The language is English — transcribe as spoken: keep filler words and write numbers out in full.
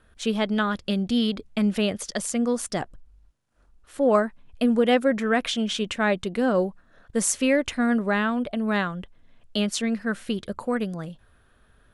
She had not, indeed, advanced a single step. For, in whatever direction she tried to go, the sphere turned round and round, answering her feet accordingly.